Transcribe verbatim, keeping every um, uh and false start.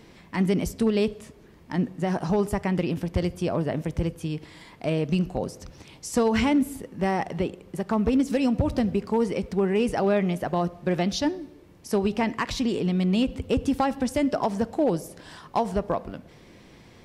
and then it's too late, and the whole secondary infertility or the infertility uh, being caused. So hence, the, the, the campaign is very important because it will raise awareness about prevention, so we can actually eliminate eighty-five percent of the cause of the problem.